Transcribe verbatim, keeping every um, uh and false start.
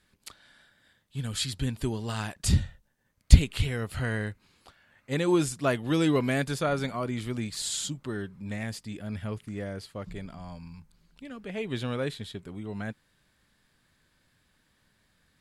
you know, she's been through a lot. Take care of her. And it was like really romanticizing all these really super nasty, unhealthy ass fucking, um, you know, behaviors in relationship that we romantic.